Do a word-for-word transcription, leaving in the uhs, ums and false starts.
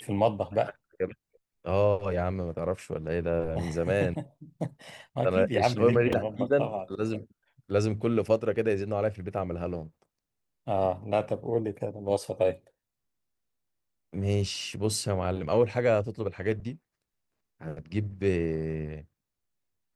في المطبخ بقى. اه يا عم، ما تعرفش ولا ايه؟ ده من زمان. انا اكيد يا عم الشاورما ليك دي في المطبخ تحديدا طبعا. لازم لازم كل فتره كده يزنوا عليا في البيت اعملها لهم. اه لا، طب قول لي كده الوصفه طيب. مش بص يا معلم، اول حاجه هتطلب الحاجات دي. هتجيب